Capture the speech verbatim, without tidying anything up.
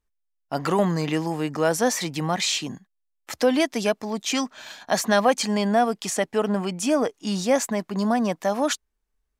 Огромные лиловые глаза среди морщин. В то лето я получил основательные навыки саперного дела и ясное понимание того,